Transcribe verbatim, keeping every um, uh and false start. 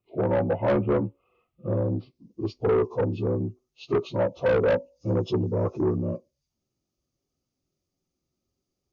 going on behind him, and this player comes in, stick's not tied up, and it's in the back of your net.